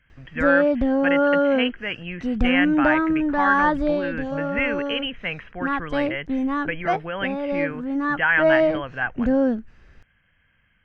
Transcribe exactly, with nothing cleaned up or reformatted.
Observe, but it's a take that you stand by. It could be Cardinals, Blues, Mizzou, anything sports related, but you're willing to die on that hill of that one.